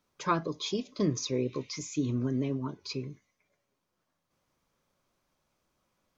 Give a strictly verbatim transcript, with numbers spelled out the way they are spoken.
Tribal chieftains are able to see him when they want to.